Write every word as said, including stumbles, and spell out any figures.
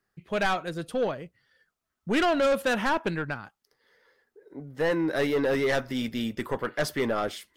put out as a toy. We don't know if that happened or not. Then uh, you know you have the, the, the corporate espionage